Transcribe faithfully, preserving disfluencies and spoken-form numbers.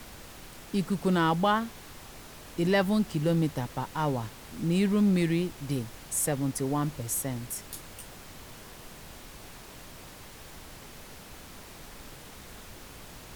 ikuku na-agba eleven kilometers per hour na iru mmiri dị seventy-one percent.